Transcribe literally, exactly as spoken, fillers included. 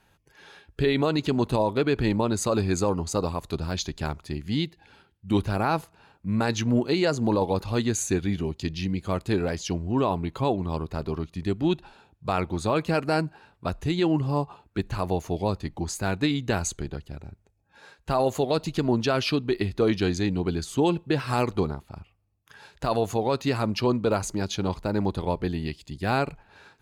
پیمانی که متعاقب پیمان سال هزار و نهصد و هفتاد و هشت کمپ دیوید، دو طرف مجموعه ای از ملاقات‌های سری رو که جیمی کارتر رئیس جمهور آمریکا اونها رو تدارک دیده بود برگزار کردند و طی اونها به توافقات گسترده‌ای دست پیدا کردند. توافقاتی که منجر شد به اهدای جایزه نوبل صلح به هر دو نفر. توافقاتی همچون به رسمیت شناختن متقابل یکدیگر،